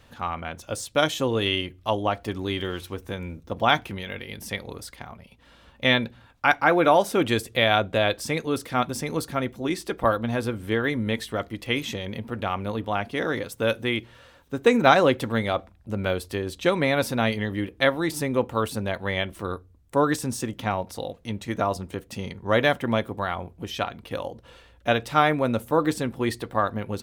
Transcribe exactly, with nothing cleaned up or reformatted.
comments, especially elected leaders within the Black community in Saint Louis County. And I, I would also just add that Saint Louis County, the Saint Louis County Police Department has a very mixed reputation in predominantly Black areas. The the the thing that I like to bring up the most is Joe Mannies and I interviewed every single person that ran for Ferguson City Council in two thousand fifteen, right after Michael Brown was shot and killed, at a time when the Ferguson Police Department was